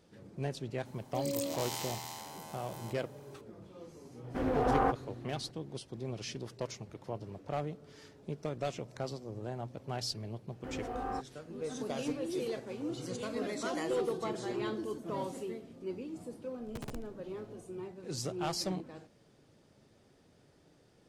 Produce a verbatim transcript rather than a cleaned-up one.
Днес видяхме тон, в който а, ГЕРБ подвикваха от място господин Рашидов точно какво да направи и той даже отказа да даде една петнайсет-минутна почивка. Защо ви беше тази почивка? Защо ви беше тази добър вариант от този? Не ви ли се струва наистина варианта за най-вероятния кандидат?